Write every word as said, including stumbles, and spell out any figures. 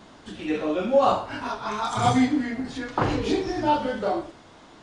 Ce qui dépend de moi. Ah, ah, ah oui, oui, monsieur. J'étais là-dedans.